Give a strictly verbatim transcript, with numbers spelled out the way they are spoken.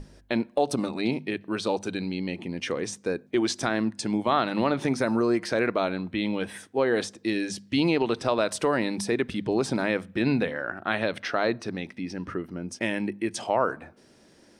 And ultimately, it resulted in me making a choice that it was time to move on. And one of the things I'm really excited about in being with Lawyerist is being able to tell that story and say to people, listen, I have been there. I have tried to make these improvements, and it's hard.